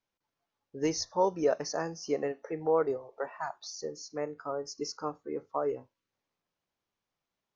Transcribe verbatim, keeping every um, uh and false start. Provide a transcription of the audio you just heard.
This phobia is ancient and primordial, perhaps since mankind's discovery of fire.